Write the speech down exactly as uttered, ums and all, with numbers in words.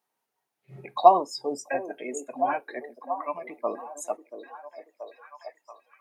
A clause whose author is the market is grammatical subtle.